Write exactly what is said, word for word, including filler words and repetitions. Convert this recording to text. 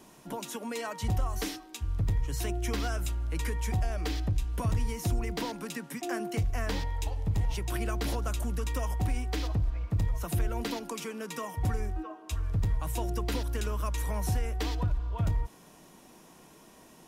Bande sur mes Adidas. Je sais que tu rêves et que tu aimes. Paris est sous les bombes depuis un T M. J'ai pris la prod à coups de torpille. Ça fait longtemps que je ne dors plus. À force de porter le rap français.